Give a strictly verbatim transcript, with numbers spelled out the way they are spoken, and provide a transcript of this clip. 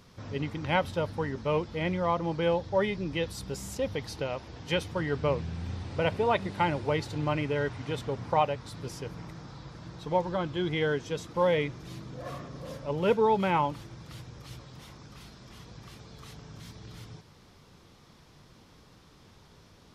And you can have stuff for your boat and your automobile, or you can get specific stuff just for your boat. But I feel like you're kind of wasting money there if you just go product specific. So what we're going to do here is just spray a liberal amount